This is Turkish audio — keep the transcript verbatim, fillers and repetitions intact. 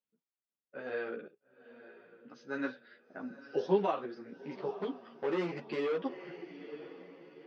Eee, nasıl denir? Emm, okul vardı bizim, ilkokul. Oraya gidip geliyorduk.